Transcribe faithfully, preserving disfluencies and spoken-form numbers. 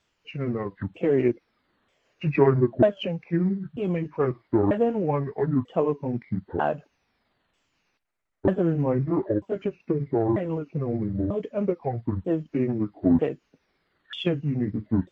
channel to period. To join the question queue, you may press star and then one on your telephone keypad. As a reminder, all participants are in listen-only mode and the conference is being recorded. Should you need assistance